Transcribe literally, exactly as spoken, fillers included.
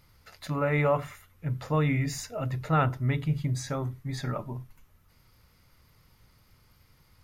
to lay off employees at the plant, making himself miserable.